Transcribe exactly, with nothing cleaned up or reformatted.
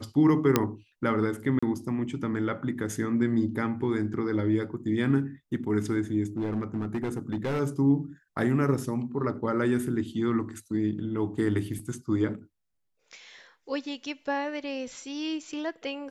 puro, pero la verdad es que me gusta mucho también la aplicación de mi campo dentro de la vida cotidiana y por eso decidí estudiar matemáticas aplicadas. ¿Tú, hay una razón por la cual hayas elegido lo que estudi- lo que elegiste estudiar? Oye, qué padre, sí, sí la tengo.